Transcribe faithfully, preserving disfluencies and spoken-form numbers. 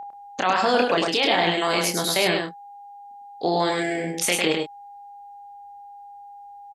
trabajador cualquiera, él no es, no sé, un secretario